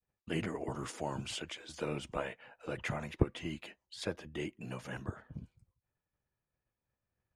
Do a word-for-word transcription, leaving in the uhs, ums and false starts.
Later order forms, such as those by Electronics Boutique, set the date in November.